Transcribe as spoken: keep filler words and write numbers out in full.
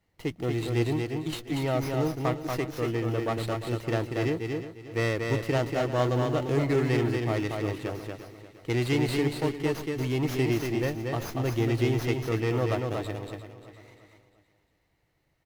Teknolojilerin iş dünyasının farklı sektörlerinde başlattığı trendleri ve bu trendler bağlamında öngörülerimizi paylaşıyor olacağız. Geleceğin İşleri Podcast bu yeni serisinde aslında geleceğin sektörlerine odaklanacak.